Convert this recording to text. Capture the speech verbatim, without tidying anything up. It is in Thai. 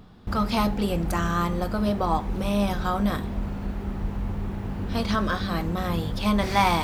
ก็แค่เปลี่ยนจานแล้วก็ไปบอกแม่เขาน่ะให้ทำอาหารใหม่แค่นั้นแหละ